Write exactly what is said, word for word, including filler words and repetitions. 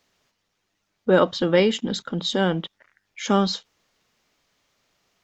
Where observation is concerned, chance